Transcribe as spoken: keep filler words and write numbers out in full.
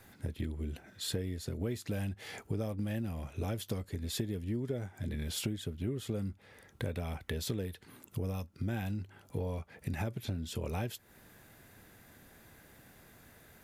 that you will say is a wasteland without men or livestock in the city of Judah and in the streets of Jerusalem that are desolate, without man or inhabitants or livestock.